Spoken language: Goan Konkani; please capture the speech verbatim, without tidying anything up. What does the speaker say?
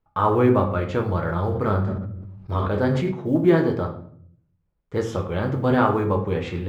आवय बापायच्या मरणा उपरांत म्हाका तांची खूब याद येता. ते सगळ्यांत बरे आवय बापूय आशिल्ले.